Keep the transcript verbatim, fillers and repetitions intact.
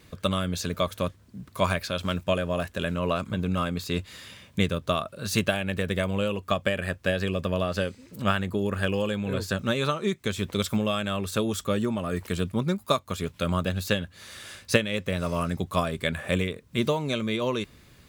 naimissa, eli kaksituhattakahdeksan, jos mä nyt paljon valehtelen, niin ollaan menty naimisiin. Niin tota, sitä ennen tietenkään mulla ei ollutkaan perhettä ja silloin tavallaan se vähän niin kuin urheilu oli mulle se, no ei osannut ykkösjuttu, koska mulla on aina ollut se usko ja Jumala ykkösjuttu, mutta niin kuin kakkosjuttu ja mä oon tehnyt sen, sen eteen tavallaan niin kuin kaiken. Eli niitä ongelmia oli.